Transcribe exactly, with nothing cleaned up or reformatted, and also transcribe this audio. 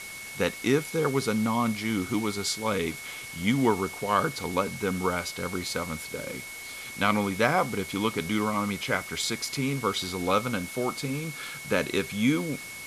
that if there was a non-Jew who was a slave, you were required to let them rest every seventh day. Not only that, but if you look at Deuteronomy chapter sixteen, verses eleven and fourteen, that if you